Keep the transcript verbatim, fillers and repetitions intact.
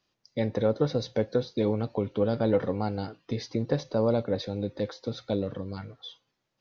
Entre otros aspectos de una cultura galorromana distinta estaba la creación de textos galorromanos.